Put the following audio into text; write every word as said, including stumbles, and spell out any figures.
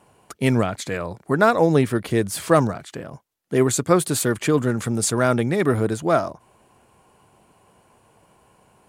in Rochdale were not only for kids from Rochdale. They were supposed to serve children from the surrounding neighborhood as well.